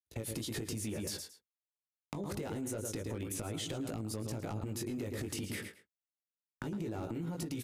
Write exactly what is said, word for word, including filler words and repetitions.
heftig kritisiert. Auch der Einsatz der Polizei stand am Sonntagabend in der Kritik. Eingeladen hatte die